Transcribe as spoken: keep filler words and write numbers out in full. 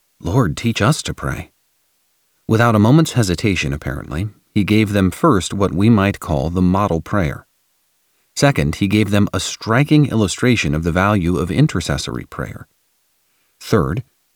Lord, teach us to pray. Without a moment's hesitation, apparently, he gave them first what we might call the model prayer. Second, he gave them a striking illustration of the value of intercessory prayer. Third,